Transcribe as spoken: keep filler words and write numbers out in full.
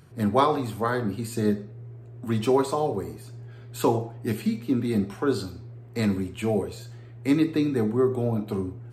And while he's writing, he said, rejoice always. So if he can be in prison and rejoice, anything that we're going through,